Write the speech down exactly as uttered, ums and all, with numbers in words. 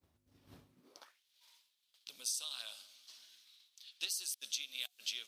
The Messiah. This is the genealogy of